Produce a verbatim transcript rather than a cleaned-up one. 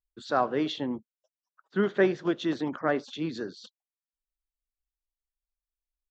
the salvation through faith which is in Christ Jesus.